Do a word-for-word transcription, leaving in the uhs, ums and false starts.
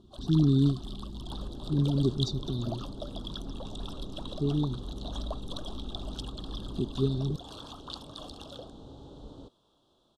ที่นี้ในวันหยุดราชการเพื่อหยุดยาว